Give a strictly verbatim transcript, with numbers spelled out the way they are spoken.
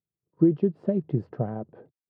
Rigid safety strap.